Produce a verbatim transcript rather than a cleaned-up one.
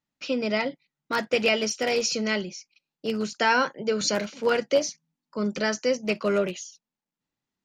general materiales tradicionales y gustaba de usar fuertes contrastes de colores.